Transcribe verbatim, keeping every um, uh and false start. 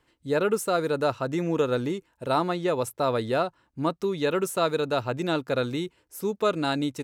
ಎರಡು ಸಾವಿರದ ಹದಿಮೂರರಲ್ಲಿ ರಾಮಯ್ಯಾ ವಸ್ತಾವಯ್ಯಾ ಮತ್ತು ಎರಡು ಸಾವಿರದ ಹದಿನಾಲ್ಕರಲ್ಲಿ ಸೂಪರ್ ನಾನಿ